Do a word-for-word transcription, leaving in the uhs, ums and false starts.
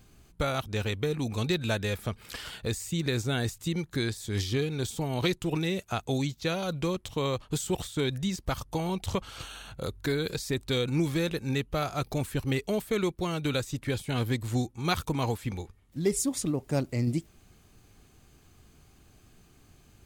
par des rebelles ougandais de l'A D F. Si les uns estiment que ces jeunes sont retournés à Oicha, d'autres sources disent par contre que cette nouvelle n'est pas à confirmer. On fait le point de la situation avec vous, Marc Marofimo. Les sources locales indiquent